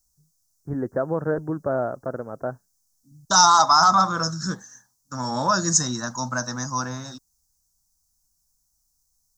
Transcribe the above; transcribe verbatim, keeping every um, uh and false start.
Y le echamos Red Bull para pa rematar. Ah, papá, pero no, enseguida cómprate mejor el